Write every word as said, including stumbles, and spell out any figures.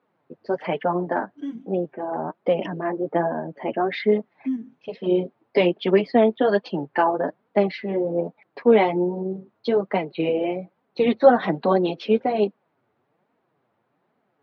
做彩妆的，嗯，那个对阿玛尼的彩妆师，嗯，其实对职位虽然做的挺高的，但是突然就感觉就是做了很多年，其实在